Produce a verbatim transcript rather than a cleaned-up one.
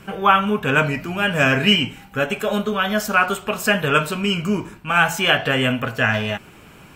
uangmu dalam hitungan hari, berarti keuntungannya seratus persen dalam seminggu, masih ada yang percaya.